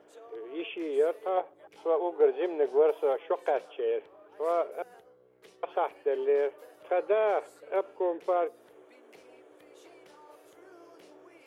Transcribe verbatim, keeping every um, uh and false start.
إشي يرتا وأوجر زمن جورسا شقات شير وصحت الليل خداف أبكم بارك